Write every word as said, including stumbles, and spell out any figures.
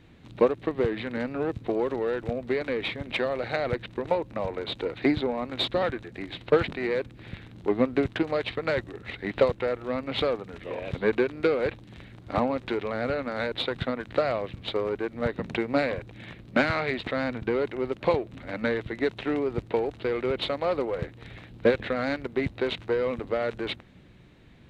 put a provision in the report where it won't be an issue, and Charlie Halleck's promoting all this stuff. He's the one that started it. He's first he had, we're going to do too much for Negroes. He thought that would run the Southerners yes. off, and it didn't do it. I went to Atlanta, and I had six hundred thousand, so it didn't make them too mad. Now he's trying to do it with the Pope, and they, if they get through with the Pope, they'll do it some other way. They're trying to beat this bill and divide this